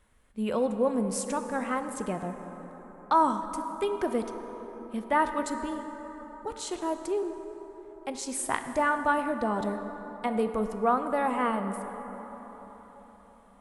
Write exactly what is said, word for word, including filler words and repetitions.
The old woman struck her hands together. Ah, to think of it! If that were to be, what should I do? And she sat down by her daughter, and they both wrung their hands.